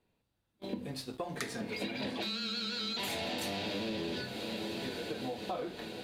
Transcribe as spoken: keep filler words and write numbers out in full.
into the bonky end of things. Give it a bit more poke.